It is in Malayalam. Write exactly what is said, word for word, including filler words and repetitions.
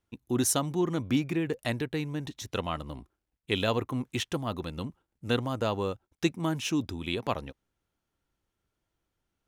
ഒരു സമ്പൂർണ്ണ ബി ഗ്രേഡ് എന്റർടൈൻമെന്റ് ചിത്രമാണെന്നും എല്ലാവർക്കും ഇഷ്ടമാകുമെന്നും നിർമ്മാതാവ് തിഗ്മാൻഷു ധൂലിയ പറഞ്ഞു.